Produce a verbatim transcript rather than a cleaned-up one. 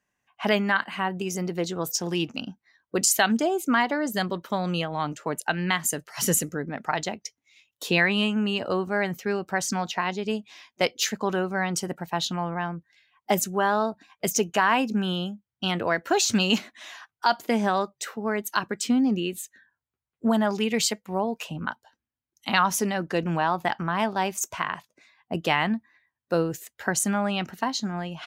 had I not had these individuals to lead me, which some days might have resembled pulling me along towards a massive process improvement project, carrying me over and through a personal tragedy that trickled over into the professional realm, as well as to guide me and or push me up the hill towards opportunities when a leadership role came up. I also know good and well that my life's path, again, both personally and professionally,